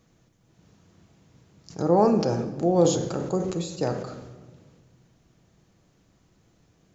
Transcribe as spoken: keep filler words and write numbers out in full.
рондо боже какой пустяк